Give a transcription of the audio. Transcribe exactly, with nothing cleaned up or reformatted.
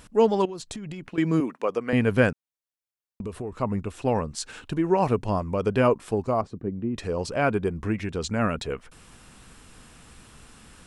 Romola was too deeply moved by the main event before coming to Florence to be wrought upon by the doubtful gossiping details added in Brigida's narrative.